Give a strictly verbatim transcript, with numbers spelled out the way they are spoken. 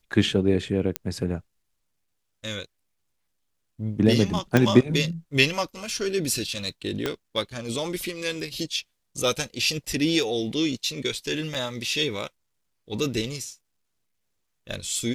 Kışlada yaşayarak mesela. Evet. Benim Bilemedim. Hani aklıma be- benim benim aklıma şöyle bir seçenek geliyor. Bak hani zombi filmlerinde hiç zaten işin triği olduğu için gösterilmeyen bir şey var. O da deniz. Yani su,